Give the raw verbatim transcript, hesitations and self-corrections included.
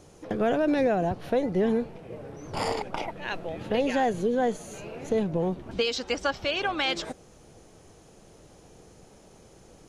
Agora vai melhorar, com fé em Deus, né? Tá bom, fé em Jesus vai ser bom. Desde terça-feira, o médico